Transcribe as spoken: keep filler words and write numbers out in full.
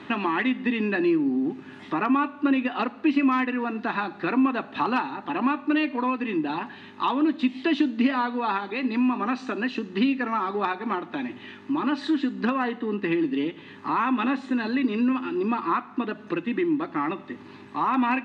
ಮಾಡಿದ್ದರಿಂದ ನೀವು ಪರಮಾತ್ಮನಿಗೆ ಅರ್ಪಿಸಿ ಮಾಡಿರುವಂತಹ ಕರ್ಮದ ಫಲ ಪರಮಾತ್ಮನೇ ಕೊಡೋದ್ರಿಂದ ಅವನು ಚಿತ್ತಶುದ್ಧಿ ಆಗುವ ಹಾಗೆ ನಿಮ್ಮ ಮನಸ್ಸನ್ನು ಶುದ್ಧೀಕರಣ ಆಗುವ ಹಾಗೆ ಮಾಡ್ತಾನೆ. ಮನಸ್ಸು ಶುದ್ಧವಾಯಿತು ಅಂತ ಹೇಳಿದರೆ ಆ ಮನಸ್ಸಿನಲ್ಲಿ ನಿಮ್ಮ ನಿಮ್ಮ ಆತ್ಮದ ಪ್ರತಿಬಿಂಬ ಕಾಣುತ್ತೆ. ಆ ಮಾರ್ಗ